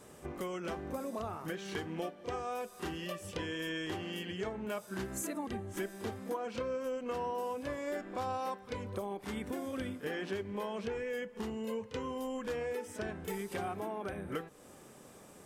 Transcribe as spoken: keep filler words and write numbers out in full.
Cola, poil au bras. Mais chez mon pâtissier, il y en a plus. C'est vendu. C'est pourquoi je n'en ai pas pris. Tant pis pour lui. Et j'ai mangé pour tout dessert du camembert. Le